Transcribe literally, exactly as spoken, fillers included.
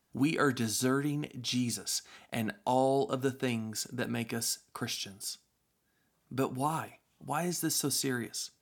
We are deserting Jesus and all of the things that make us Christians. But why? Why is this so serious?